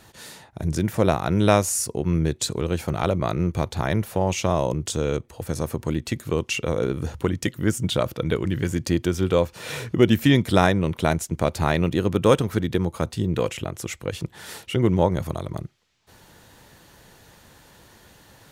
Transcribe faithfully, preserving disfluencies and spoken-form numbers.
Ein sinnvoller Anlass, um mit Ulrich von Allemann, Parteienforscher und äh, Professor für Politikwirtschaft, äh, Politikwissenschaft an der Universität Düsseldorf, über die vielen kleinen und kleinsten Parteien und ihre Bedeutung für die Demokratie in Deutschland zu sprechen. Schönen guten Morgen, Herr von Allemann.